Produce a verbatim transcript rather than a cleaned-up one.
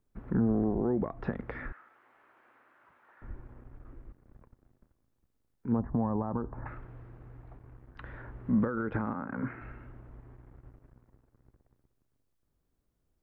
Robot tank. Much more elaborate. Burger time.